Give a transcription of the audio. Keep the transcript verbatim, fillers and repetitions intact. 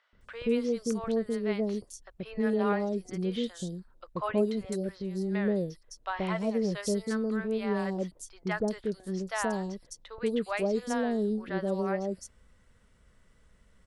Previous important events appear large in addition, according to their previous merit, by having a certain number of yards deducted from the start to which white alone would otherwise